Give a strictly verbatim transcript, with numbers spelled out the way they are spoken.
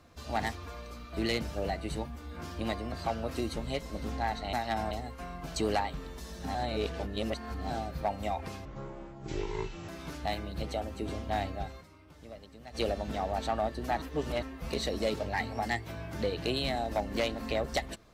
các bạn ha, chui lên rồi lại chui xuống, nhưng mà chúng ta không có chui xuống hết mà chúng ta sẽ chui lại cùng với một vòng nhỏ. Đây mình sẽ cho nó chui xuống đây rồi. Như vậy thì chúng ta chui lại vòng nhỏ và sau đó chúng ta rút lên cái sợi dây còn lại các bạn ha, để cái vòng dây nó kéo chặt